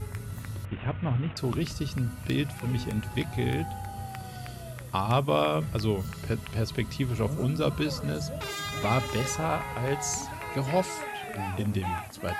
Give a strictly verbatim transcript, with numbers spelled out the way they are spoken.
Ich habe noch nicht so richtig ein Bild für mich entwickelt, aber, also per perspektivisch auf unser Business, war besser als gehofft in dem zweiten